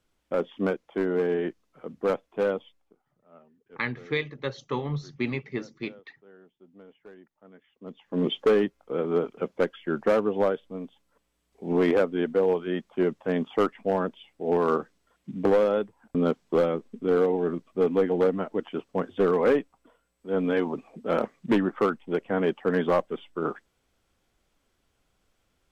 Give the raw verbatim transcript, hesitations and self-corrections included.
uh, submit to a, a breath test. Um, and felt the stones beneath his feet. Test, there's administrative punishments from the state uh, that affects your driver's license. We have the ability to obtain search warrants for blood, and if uh, they're over the legal limit, which is zero point zero eight, then they would uh, be referred to the county attorney's office for